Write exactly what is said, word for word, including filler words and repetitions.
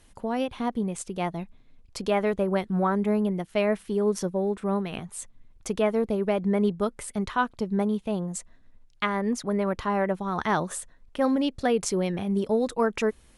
quiet happiness together. Together they went wandering in the fair fields of old romance. Together they read many books and talked of many things. And, when they were tired of all else, Kilmeny played to him in the old orchard.